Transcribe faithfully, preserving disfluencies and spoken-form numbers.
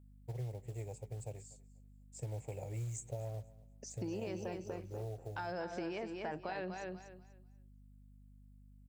lo primero que llegas a pensar es, se me fue la vista, se sí, me exacto. el ojo. Ah, sí, es tal cual.